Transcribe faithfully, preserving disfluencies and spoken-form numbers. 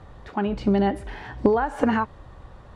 twenty-two minutes, less than half